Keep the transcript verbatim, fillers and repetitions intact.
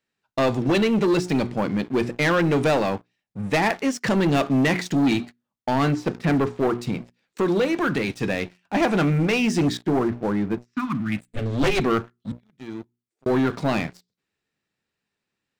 of winning the listing appointment with Aaron Novello. That is coming up next week on September fourteenth. For Labor Day today, I have an amazing story for you that celebrates the labor you do for your clients.